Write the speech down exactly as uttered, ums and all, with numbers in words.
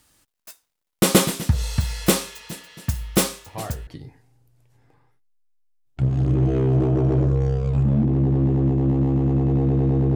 Hierarchy.